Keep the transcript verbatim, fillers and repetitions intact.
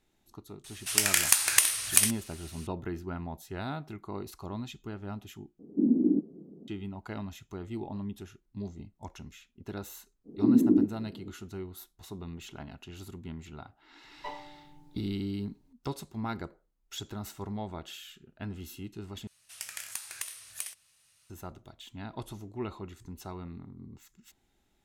wszystko, co, co się pojawia. Czyli nie jest tak, że są dobre i złe emocje, tylko skoro one się pojawiają, to się wino, okej, ono się pojawiło, ono mi coś mówi o czymś. I teraz i ono jest napędzane jakiegoś rodzaju sposobem myślenia, czyli że zrobiłem źle. I to, co pomaga przetransformować N V C, to jest właśnie zadbać, nie? O co w ogóle chodzi w tym całym w, w